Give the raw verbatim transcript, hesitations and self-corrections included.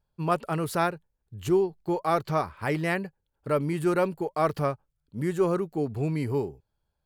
मतअनुसार 'जो' को अर्थ 'हाइल्यान्ड' र 'मिजोरम'को अर्थ 'मिजोहरूको भूमि' हो।